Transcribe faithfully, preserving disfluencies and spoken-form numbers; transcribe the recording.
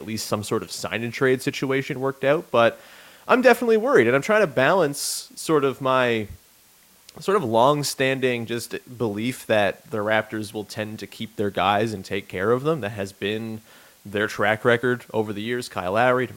at least some sort of sign and trade situation worked out. But I'm definitely worried, and I'm trying to balance sort of my sort of long-standing just belief that the Raptors will tend to keep their guys and take care of them. That has been their track record over the years. Kyle Lowry,